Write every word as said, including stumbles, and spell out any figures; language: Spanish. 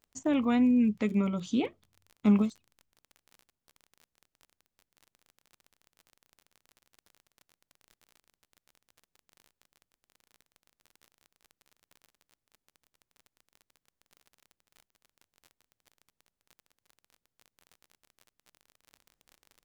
¿Es algo en tecnología? ¿Algo así?